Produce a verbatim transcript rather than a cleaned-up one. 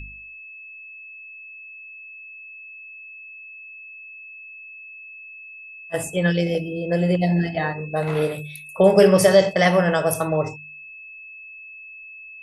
Eh sì, non li devi, non li devi annoiare i bambini. Comunque il museo del telefono è una cosa molto